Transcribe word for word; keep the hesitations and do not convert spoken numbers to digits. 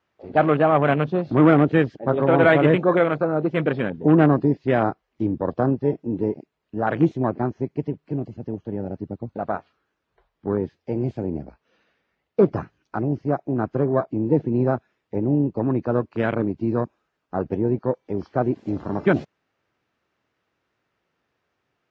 Carlos Llamas, buenas noches. Muy buenas noches. El director de la veinticinco, creo que nos está dando una noticia impresionante. Una noticia importante de larguísimo alcance. ¿Qué, te, qué noticia te gustaría dar a ti, Paco? La paz. Pues en esa línea va. ETA anuncia una tregua indefinida en un comunicado que ha remitido al periódico Euskadi Información.